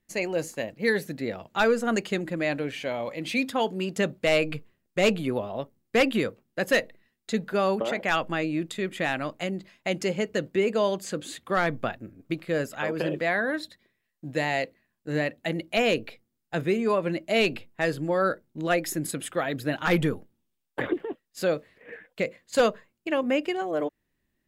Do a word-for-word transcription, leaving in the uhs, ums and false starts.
Say, listen, here's the deal. I was on the Kim Komando show, and she told me to beg, beg you all, beg you, that's it, to go right. check out my YouTube channel and, and to hit the big old subscribe button, because I okay. was embarrassed that that an egg, a video of an egg, has more likes and subscribes than I do. So, okay, so, you know, make it a little